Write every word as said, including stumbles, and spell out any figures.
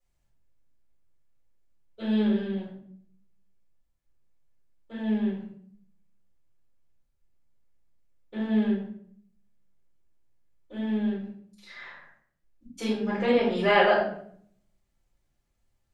อืมอืมอืมอืมอืมจริงมันก็อย่างนี้แหละแล้ว